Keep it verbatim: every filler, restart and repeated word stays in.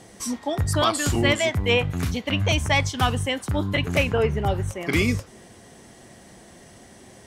Com câmbio C V T de trinta e sete mil e novecentos por trinta e dois mil e novecentos. trinta